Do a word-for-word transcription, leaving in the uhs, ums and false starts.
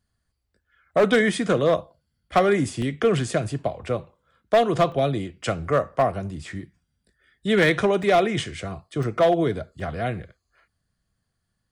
而对于希特勒，帕维利奇更是向其保证，帮助他管理整个巴尔干地区，因为克罗地亚历史上就是高贵的雅利安人。